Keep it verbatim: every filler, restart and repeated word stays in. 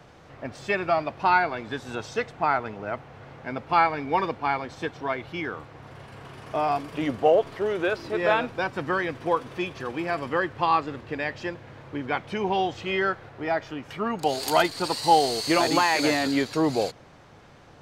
and sit it on the pilings. This is a six piling lift, and the piling, one of the pilings sits right here. Um, Do you bolt through this hip yeah, bend? That's a very important feature. We have a very positive connection. We've got two holes here. We actually through bolt right to the pole. You don't lag in, you through bolt.